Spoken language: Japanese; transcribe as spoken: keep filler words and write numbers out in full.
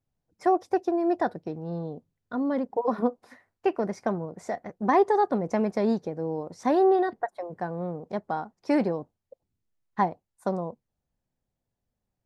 長期的に見た時に、あんまりこう結構でしかもしゃ、バイトだとめちゃめちゃいいけど、社員になった瞬間、やっぱ給料、はい、その、